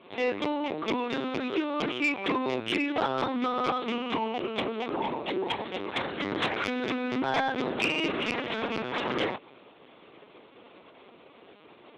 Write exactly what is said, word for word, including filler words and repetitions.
でも来るよ飛行機は舞う車の息